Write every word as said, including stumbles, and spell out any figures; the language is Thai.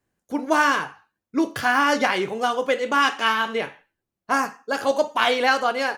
คุณว่าลูกค้าใหญ่ของเราก็เป็นไอ้บ้ากามเนี่ยฮะแล้วเขาก็ไปแล้วตอนเนี้ย